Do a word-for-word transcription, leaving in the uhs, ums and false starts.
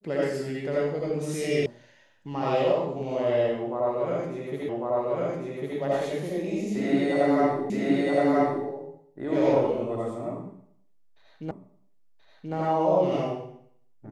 complexos. Então, quando você maior, como é o Valorant, eu fico, o Valorant, eu fico bastante feliz e acabo, e acabo. E o LoL, não gosto não? Não, não, não.